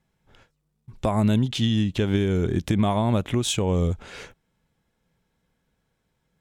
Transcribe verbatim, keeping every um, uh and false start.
par un ami qui, qui avait euh, été marin, matelot sur... Euh,